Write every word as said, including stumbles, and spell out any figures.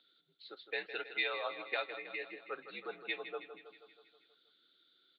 suspense रख के आगे क्या करेंगे, जिस पर जीवन के मतलब